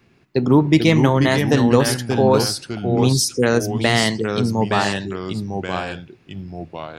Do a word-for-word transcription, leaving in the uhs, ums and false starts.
The group became the group known became as the known Lost Coast Minstrels Band in Mobile. In Mobile. In Mobile.